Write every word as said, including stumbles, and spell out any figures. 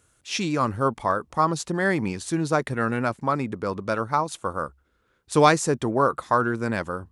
She, on her part, promised to marry me as soon as I could earn enough money to build a better house for her. So I set to work harder than ever.